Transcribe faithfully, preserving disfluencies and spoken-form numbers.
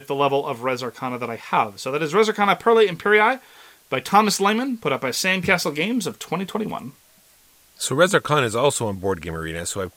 the level of Res Arcana that I have. So that is Res Arcana Perle Imperii by Thomas Lehman, put up by Sandcastle Games of twenty twenty-one. So Res Arcana is also on Board Game Arena, so I've